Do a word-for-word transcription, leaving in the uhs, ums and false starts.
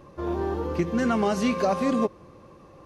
कितने नमाजी काफिर हो